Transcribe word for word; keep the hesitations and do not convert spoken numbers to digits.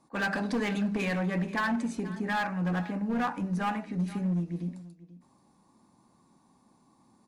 Con la caduta dell'impero gli abitanti si ritirarono dalla pianura in zone più difendibili.